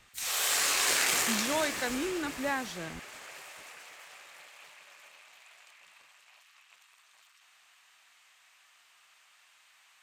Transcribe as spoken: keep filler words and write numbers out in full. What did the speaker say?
Джой, камин на пляже.